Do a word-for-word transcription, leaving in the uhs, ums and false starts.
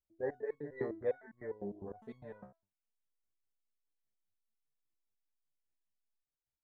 زي بدري وجافي ورافينيا.